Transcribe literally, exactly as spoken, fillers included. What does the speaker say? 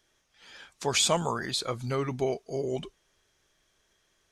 For summaries of notable Old